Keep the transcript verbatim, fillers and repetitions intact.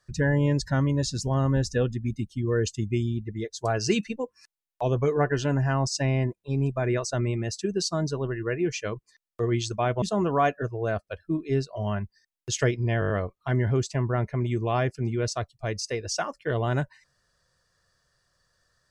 libertarians, communists, Islamists, L G B T Q, R S T V, W X Y Z people, all the boat rockers in the house, and anybody else I may miss, to the Sons of Liberty radio show, where we use the Bible. Who's on the right or the left, but who is on the straight and narrow? I'm your host, Tim Brown, coming to you live from the U S occupied state of South Carolina.